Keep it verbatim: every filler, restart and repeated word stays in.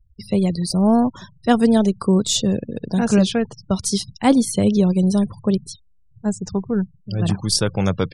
fait il y a deux ans, faire venir des coachs euh, d'un ah, club sportif à l'I S E G et organiser un cours collectif. Ah, c'est trop cool. Ouais, voilà. Du coup, ça qu'on n'a pas pu